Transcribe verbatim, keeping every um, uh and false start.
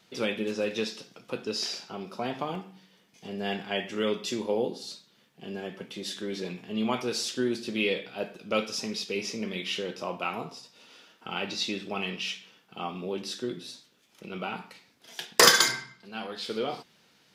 So what I did is I just put this um, clamp on, and then I drilled two holes, and then I put two screws in. And you want the screws to be at about the same spacing to make sure it's all balanced. Uh, I just use one inch um, wood screws from the back, and that works really well.